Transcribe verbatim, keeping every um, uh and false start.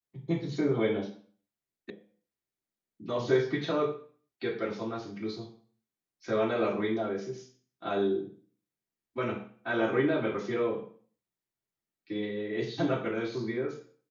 Esa es buena. No sé, he escuchado que personas incluso se van a la ruina a veces. Al, bueno, a la ruina me refiero que echan a perder sus vidas